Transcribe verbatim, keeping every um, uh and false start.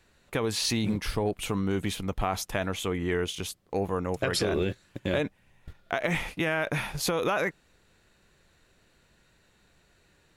I was seeing tropes from movies from the past ten or so years just over and over Absolutely. again. Yeah. And uh, yeah, so that